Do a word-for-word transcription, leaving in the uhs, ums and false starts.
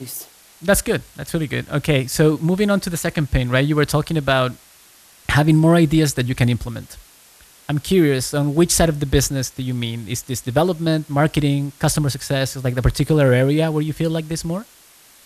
least. That's good. That's really good. Okay, so moving on to the second pain, right? You were talking about having more ideas that you can implement. I'm curious, on which side of the business do you mean? Is this development, marketing, customer success? Is like the particular area where you feel like this more?